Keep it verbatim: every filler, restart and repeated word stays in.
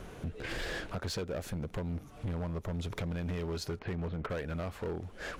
Like I said, I think the problem, you know, one of the problems of coming in here was the team wasn't creating enough. Well,